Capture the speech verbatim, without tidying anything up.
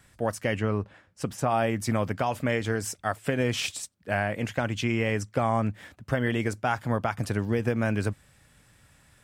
sports schedule subsides. You know, the golf majors are finished. Uh, Inter-county G A A is gone. The Premier League is back, and we're back into the rhythm. And there's a